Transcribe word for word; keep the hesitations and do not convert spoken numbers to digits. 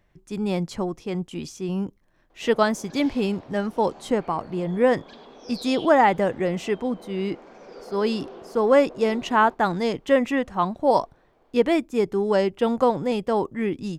今年秋天举行。事关习近平能否确保连任，以及未来的人事布局，所以所谓严查党内政治团伙，也被解读为中共内斗日益